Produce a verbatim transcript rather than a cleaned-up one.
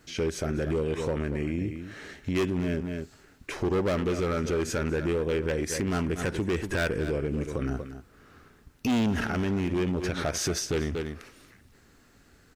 جای صندلی آقای خامنه‌ای، یه دونه تروب هم بذارن جای صندلی آقای رئیسی، مملکت رو بهتر اداره میکنن. این همه نیروی متخصص داریم.